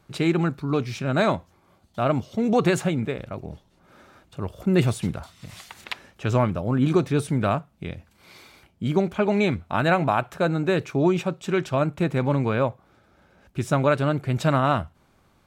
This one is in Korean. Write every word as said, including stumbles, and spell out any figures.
제 이름을 불러주시려나요? 나름 홍보대사인데 라고 저를 혼내셨습니다. 예. 죄송합니다. 오늘 읽어드렸습니다. 예. 이공팔공님, 아내랑 마트 갔는데 좋은 셔츠를 저한테 대보는 거예요. 비싼 거라 저는 괜찮아.